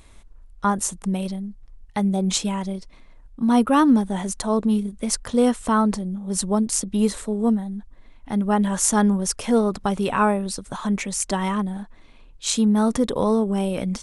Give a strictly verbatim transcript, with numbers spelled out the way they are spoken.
answered the maiden, and then she added, "My grandmother has told me that this clear fountain was once a beautiful woman, and when her son was killed by the arrows of the huntress Diana, she melted all away into